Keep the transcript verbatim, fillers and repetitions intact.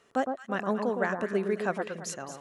But my uncle rapidly recovered himself.